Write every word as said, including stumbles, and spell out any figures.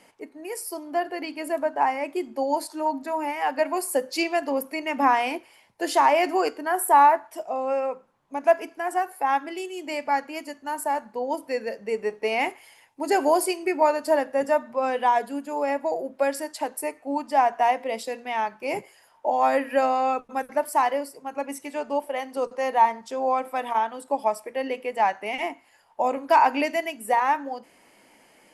इतनी सुंदर तरीके से बताया है कि दोस्त लोग जो हैं अगर वो सच्ची में दोस्ती निभाएं तो शायद वो इतना साथ अ, मतलब इतना साथ फैमिली नहीं दे पाती है जितना साथ दोस्त दे दे दे देते हैं। मुझे वो सीन भी बहुत अच्छा लगता है जब अ, राजू जो है वो ऊपर से छत से कूद जाता है प्रेशर में आके। और अ, मतलब सारे उस मतलब इसके जो दो फ्रेंड्स होते हैं रैंचो और फरहान उसको हॉस्पिटल लेके जाते हैं और उनका अगले दिन एग्जाम होता